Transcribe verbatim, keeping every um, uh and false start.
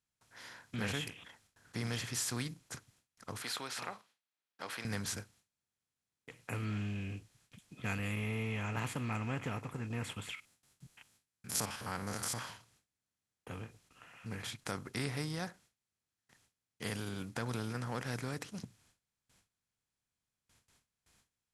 ماشي. ماشي. في ماشي في السويد، او في سويسرا، او في النمسا. أم يعني على حسب معلوماتي اعتقد ان هي سويسرا. صح، معلوماتك صح. تمام. ماشي. طب ايه هي الدولة اللي انا هقولها دلوقتي